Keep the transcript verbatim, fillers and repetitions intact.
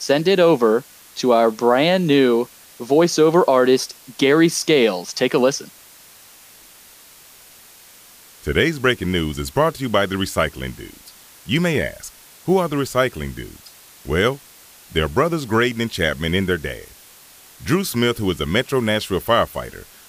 send it over to our brand new voiceover artist, Gary Scales. Take a listen. Today's breaking news is brought to you by the Recycling Dudes. You may ask, who are the Recycling Dudes? Well, they're brothers Graydon and Chapman and their dad. Drew Smith, who is a Metro Nashville firefighter,